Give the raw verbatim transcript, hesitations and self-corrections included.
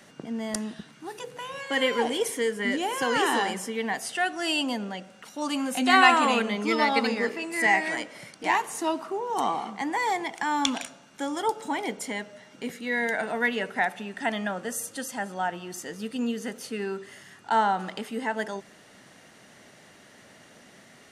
And then, look at that. But it releases it yeah. so easily, so you're not struggling and like holding this and down, you're not getting and you're not getting your finger. Exactly. Yeah. That's so cool. And then um, the little pointed tip, if you're already a crafter, you kind of know this just has a lot of uses. You can use it to, um, if you have like a